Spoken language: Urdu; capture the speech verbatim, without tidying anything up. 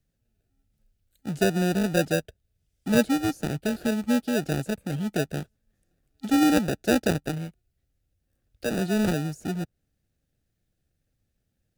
جب میرا بجٹ مجھے وہ سائیکل خریدنے کی اجازت نہیں دیتا جو میرا بچہ چاہتا ہے تو مجھے مایوسی ہوتی ہے۔